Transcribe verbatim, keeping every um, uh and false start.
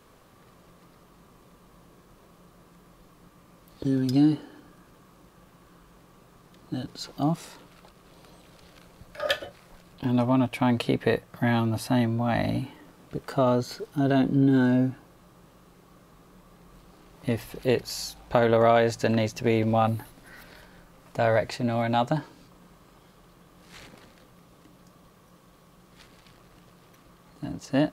There we go. That's off. And I want to try and keep it around the same way because I don't know if it's polarized and needs to be in one direction or another. That's it.